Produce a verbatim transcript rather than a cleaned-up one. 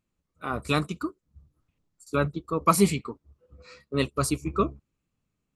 Atlántico, Atlántico, Pacífico. En el Pacífico